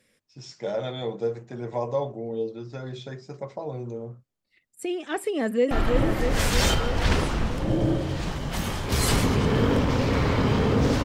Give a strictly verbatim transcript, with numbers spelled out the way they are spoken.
Esses caras, meu, devem ter levado algum, e às vezes é isso aí que você tá falando, né? Sim, assim, às vezes, às vezes, às vezes.